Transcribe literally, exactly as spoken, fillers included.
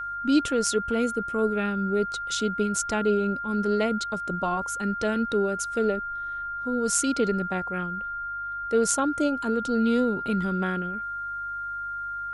Beatrice replaced the program which she'd been studying on the ledge of the box and turned towards Philip, who was seated in the background. There was something a little new in her manner.